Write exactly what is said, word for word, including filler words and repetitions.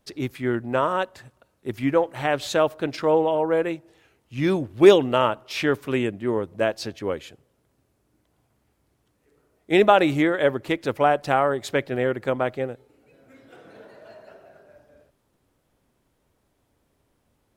if you're not, if you don't have self-control already, you will not cheerfully endure that situation. Anybody here ever kicked a flat tire expecting air to come back in it?